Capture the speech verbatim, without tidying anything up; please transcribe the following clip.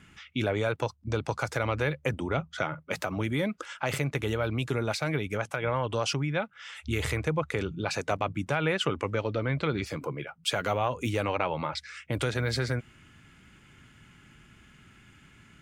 Y la vida del, post, del podcaster amateur es dura, o sea, está muy bien. Hay gente que lleva el micro en la sangre y que va a estar grabando toda su vida, y hay gente pues que las etapas vitales o el propio agotamiento le dicen, pues mira, se ha acabado y ya no grabo más. Entonces, en ese sentido,